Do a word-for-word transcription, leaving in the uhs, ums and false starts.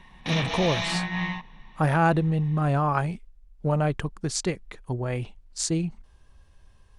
And of course, I had him in my eye when I took the stick away, see?